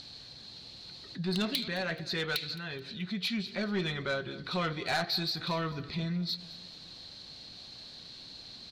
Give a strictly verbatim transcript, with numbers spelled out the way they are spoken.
There's nothing bad I can say about this knife. You could choose everything about it. The color of the axis, the color of the pins.